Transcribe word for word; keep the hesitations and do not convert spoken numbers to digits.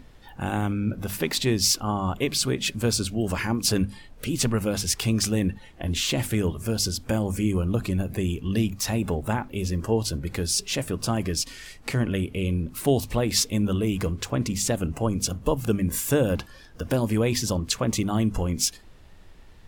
Um, the fixtures are Ipswich versus Wolverhampton, Peterborough versus Kings Lynn, and Sheffield versus Bellevue. And looking at the league table, that is important because Sheffield Tigers currently in fourth place in the league on twenty-seven points. Above them in third, the Bellevue Aces on twenty-nine points.